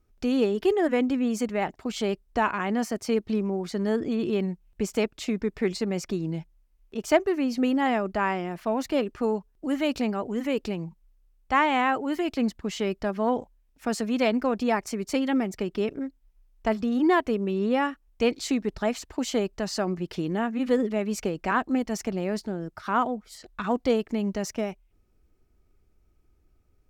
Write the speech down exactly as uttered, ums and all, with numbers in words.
Det er ikke nødvendigvis et hvert projekt, der egner sig til at blive moset ned i en bestemt type pølsemaskine. Eksempelvis mener jeg jo, der er forskel på udvikling og udvikling. Der er udviklingsprojekter, hvor for så vidt angår de aktiviteter, man skal igennem, der ligner det mere den type driftsprojekter, som vi kender. Vi ved, hvad vi skal i gang med. Der skal laves noget kravsafdækning, der skal